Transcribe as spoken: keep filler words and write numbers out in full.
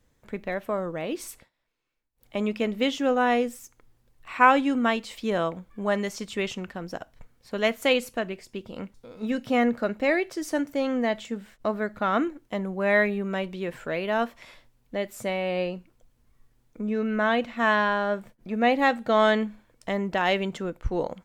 prepare for a race. And you can visualize how you might feel when the situation comes up. So let's say it's public speaking. You can compare it to something that you've overcome and where you might be afraid of. Let's say you might have you might have gone and dive into a pool